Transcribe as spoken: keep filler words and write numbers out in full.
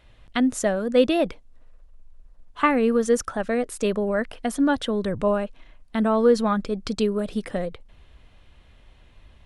And so they did. Harry was as clever at stable work as a much older boy, and always wanted to do what he could.